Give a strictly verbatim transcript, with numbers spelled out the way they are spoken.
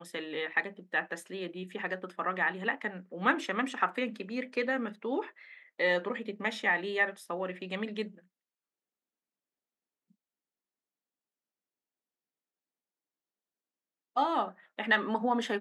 بس ال الحاجات بتاع التسلية دي، في حاجات تتفرّجي عليها، لأ كان وممشى، ممشى حرفيًا كبير كده مفتوح، آآ تروحي تتمشّي عليه يعني وتتصوّري فيه، جميل جدًا. آه، إحنا ما هو مش هي